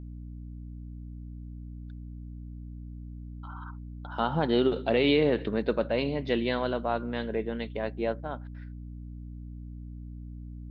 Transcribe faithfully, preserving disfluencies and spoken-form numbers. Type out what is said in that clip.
हाँ हाँ जरूर। अरे ये तुम्हें तो पता ही है जलियांवाला बाग में अंग्रेजों ने क्या किया था।